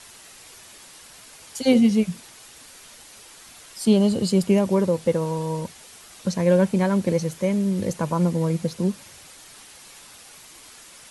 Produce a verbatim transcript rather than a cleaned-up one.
Sí, sí, sí. Sí, en eso sí estoy de acuerdo, pero, o sea, creo que al final, aunque les estén estafando, como dices tú,